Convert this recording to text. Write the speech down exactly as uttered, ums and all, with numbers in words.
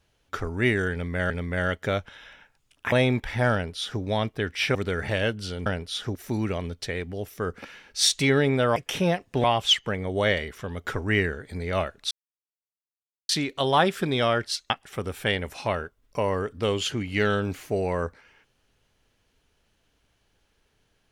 career in America. I blame parents who want their children over their heads and parents who food on the table for steering their I can't blow offspring away from a career in the arts. See, a life in the arts not for the faint of heart or those who yearn for